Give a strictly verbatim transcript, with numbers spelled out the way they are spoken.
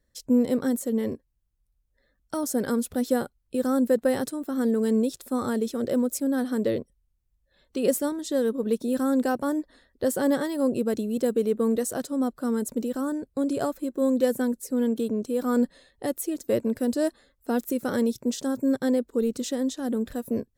im Einzelnen. Auch sein Amtssprecher, Iran wird bei Atomverhandlungen nicht voreilig und emotional handeln. Die Islamische Republik Iran gab an, dass eine Einigung über die Wiederbelebung des Atomabkommens mit Iran und die Aufhebung der Sanktionen gegen Teheran erzielt werden könnte, falls die Vereinigten Staaten eine politische Entscheidung treffen.